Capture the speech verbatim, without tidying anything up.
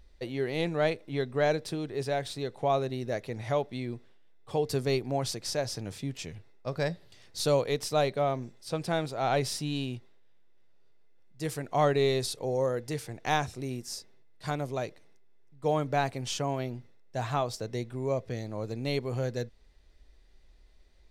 that you're in, right? Your gratitude is actually a quality that can help you cultivate more success in the future. Okay. So it's like um, sometimes I see different artists or different athletes kind of like going back and showing the house that they grew up in or the neighborhood that